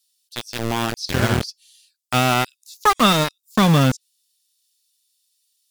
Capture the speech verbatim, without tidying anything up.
and monsters. Yeah. Uh, from a from a